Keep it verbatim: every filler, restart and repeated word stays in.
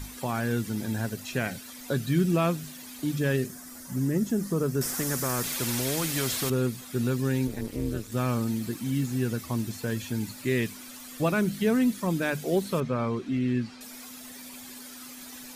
fires and, and have a chat. I do love, E J, you mentioned sort of this thing about the more you're sort of delivering and in the zone, the easier the conversations get. What I'm hearing from that also, though, is